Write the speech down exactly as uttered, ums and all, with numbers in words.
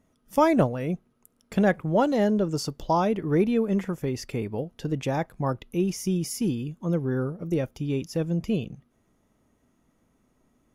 Finally, connect one end of the supplied radio interface cable to the jack marked A C C on the rear of the F T eight seventeen.